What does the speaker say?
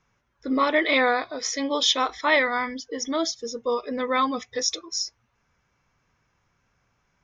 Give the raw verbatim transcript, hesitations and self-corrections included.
The modern era of single-shot firearms is most visible in the realm of pistols.